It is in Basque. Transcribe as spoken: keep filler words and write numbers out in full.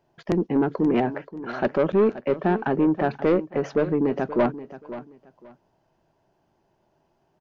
ikusten emakumeak, jatorri eta adin tarte ezberdinetakoak.